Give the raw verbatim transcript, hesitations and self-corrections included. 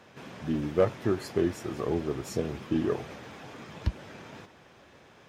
The vector spaces over the same field.